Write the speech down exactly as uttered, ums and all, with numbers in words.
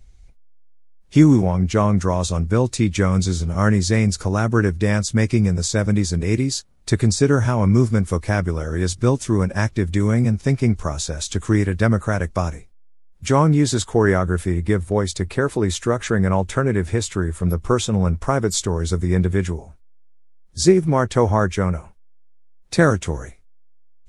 Huey Wong Jong draws on Bill T. Jones's and Arnie Zane's collaborative dance-making in the seventies and eighties, to consider how a movement vocabulary is built through an active doing and thinking process to create a democratic body. Jong uses choreography to give voice to carefully structuring an alternative history from the personal and private stories of the individual. Ziv Mar Tohar Jono. Territory.